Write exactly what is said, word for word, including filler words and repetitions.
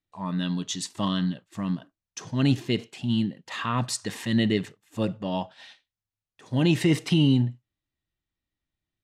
on them, which is fun, from twenty fifteen Topps Definitive Football. twenty fifteen